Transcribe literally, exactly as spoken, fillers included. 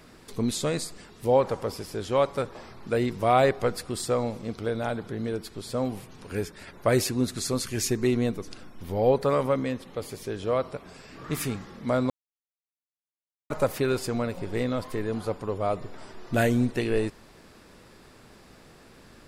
Comissões, volta para a C C J, daí vai para a discussão em plenário, primeira discussão, vai em segunda discussão, se receber emendas, volta novamente para a C C J, enfim, mas na quarta-feira da semana que vem nós teremos aprovado na íntegra